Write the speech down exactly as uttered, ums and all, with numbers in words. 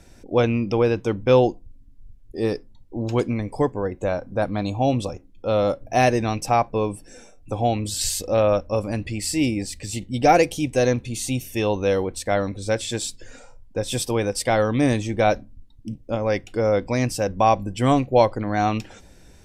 when the way that they're built, it wouldn't incorporate that that many homes like uh, added on top of the homes uh, of N P Cs, because you, you got to keep that N P C feel there with Skyrim, because that's just that's just the way that Skyrim is. You got uh, like uh, Glenn said, Bob the Drunk walking around